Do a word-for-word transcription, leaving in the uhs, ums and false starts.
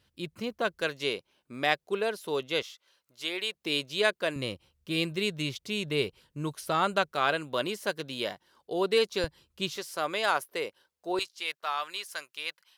इत्थें तक्कर जे मैकुलर सोजश, जेह्‌ड़ी तेजिया कन्नै केंद्री द्रिश्टी दे नुकसान दा कारण बनी सकदी ऐ, ओह्‌दे च किश समें आस्तै कोई चेतावनी संकेत